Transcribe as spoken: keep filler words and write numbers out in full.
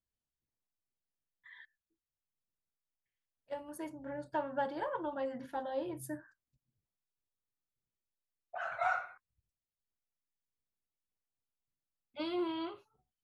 Eu não sei se o Bruno estava variando, mas ele falou isso. Uhum.